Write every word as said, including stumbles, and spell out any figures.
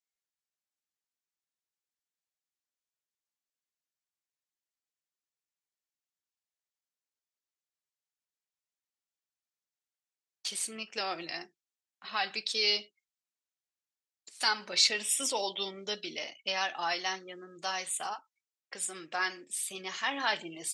Kesinlikle öyle. Hâlbuki sen başarısız olduğunda bile eğer ailen yanındaysa, "Kızım, ben seni her hâlinle